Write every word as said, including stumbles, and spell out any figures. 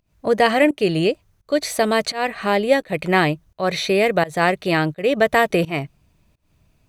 उदाहरण के लिए, कुछ समाचार हालिया घटनाएँ और शेयर बाजार के आंकड़े बताते हैं।